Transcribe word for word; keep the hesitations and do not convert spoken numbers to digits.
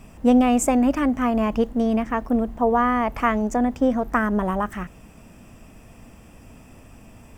ยังไงเซ็นให้ทันภายในอาทิตย์นี้นะคะคุณนุชเพราะว่าทางเจ้าหน้าที่เขาตามมาแล้วล่ะค่ะ